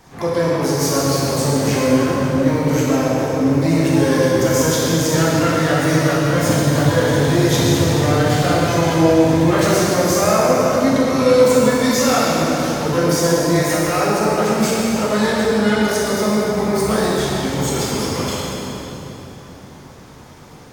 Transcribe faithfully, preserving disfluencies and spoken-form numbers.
Quanto à posição de situação do jovem, temos lá meninos de dezesseis, quinze anos para ganhar vida com essas brincadeiras de lixo e tudo mais, com esta situação, muito sensibilizado. Podemos ser dias atrás, nós vamos trabalhar e melhorar a situação do nosso país.